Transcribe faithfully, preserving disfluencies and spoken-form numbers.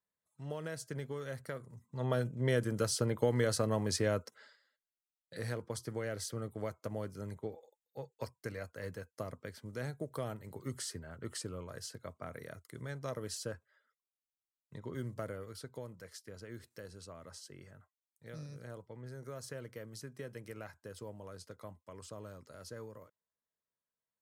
monesti niin kuin ehkä, no mä mietin tässä niin kuin omia sanomisia, että helposti voi jäädä sellainen kuva, että moitetaan niin kuin ottelijat ei tee tarpeeksi, mutta eihän kukaan niin kuin yksinään yksilölajissakaan pärjää. Että kyllä meidän tarvitsisi se niin kuin ympäröivä, se konteksti ja se yhteisö saada siihen. Ja mm. helpommin se selkeämmin se tietenkin lähtee suomalaisista kamppailusaleilta ja seuroilta.